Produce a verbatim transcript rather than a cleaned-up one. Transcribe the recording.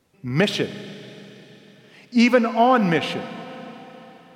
Mission. Even on mission.